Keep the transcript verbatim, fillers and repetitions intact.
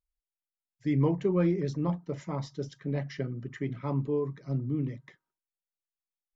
The motorway is not the fastest connection between Hamburg and Munich.